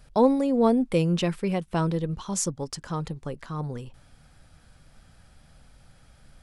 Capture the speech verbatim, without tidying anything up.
Only one thing Jeffrey had found it impossible to contemplate calmly.